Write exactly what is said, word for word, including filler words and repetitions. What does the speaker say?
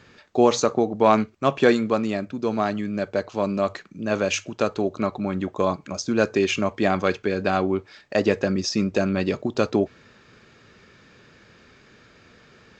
korszakokban. Napjainkban ilyen tudományünnepek vannak, neves kutatóknak mondjuk a, a születésnapján, vagy például egyetemi szinten megy a kutató.